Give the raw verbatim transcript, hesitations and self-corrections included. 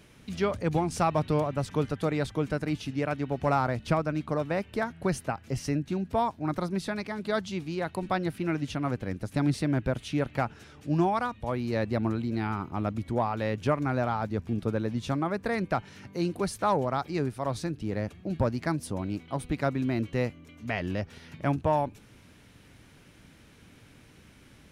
E buon sabato ad ascoltatori e ascoltatrici di Radio Popolare. Ciao da Niccolo Vecchia, questa è Senti un po', una trasmissione che anche oggi vi accompagna fino alle diciannove e trenta. Stiamo insieme per circa un'ora, poi eh, diamo la linea all'abituale giornale radio appunto delle diciannove e trenta, e in questa ora io vi farò sentire un po' di canzoni auspicabilmente belle. È un po'